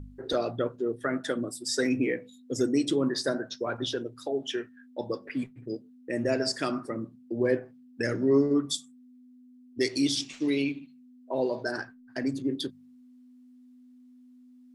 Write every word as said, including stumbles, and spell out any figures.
uh, Doctor Frank Thomas was saying here, is a need to understand the tradition, the culture of the people, and that has come from where their roots, the history, all of that. I need to be able to